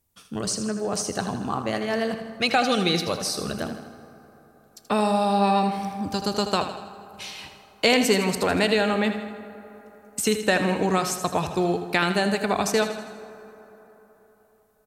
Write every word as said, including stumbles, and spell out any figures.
Mulla olisi semmoinen vuosi sitä hommaa vielä jäljellä. Mikä on sun viisivuotissuunnitelma? Uh, tota, tota. Ensin musta tulee medianomi. Sitten mun urassa tapahtuu käänteentekevä asia.